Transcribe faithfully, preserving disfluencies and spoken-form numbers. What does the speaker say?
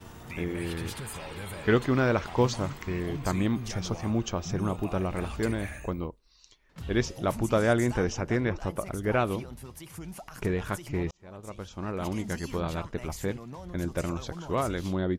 Eh, creo que una de las cosas que también se asocia mucho a ser una puta en las relaciones es cuando eres la puta de alguien, te desatiende hasta tal grado que dejas que sea la otra persona la única que pueda darte placer en el terreno sexual. Es muy habitual